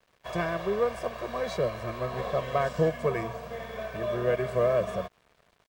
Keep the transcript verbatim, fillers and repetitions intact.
time we run some commercials, and when we come back, hopefully you'll be ready for us.